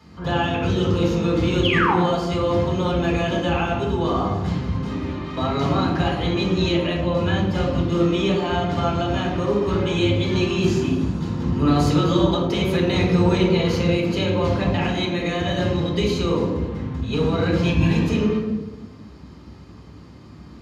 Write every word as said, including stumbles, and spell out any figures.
daacaddu shubabiyadu kuwaasi oo ku nool magaalada Caabudwa baarlamaanka ximin iyo xogmaanta gudoomiyaha baarlamaanka u kordhiyay xilligiisii munaasabad loo qabtay fanaanka weyn ee Shariif Jeeg oo ka dhacday magaalada Muqdisho iyo wararkii Britain